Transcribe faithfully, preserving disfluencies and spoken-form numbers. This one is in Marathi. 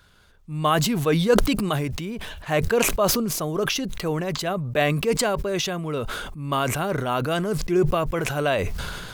माझी वैयक्तिक माहिती हॅकर्सपासून संरक्षित ठेवण्याच्या बँकेच्या अपयशामुळं माझा रागानं तिळपापड झालाय.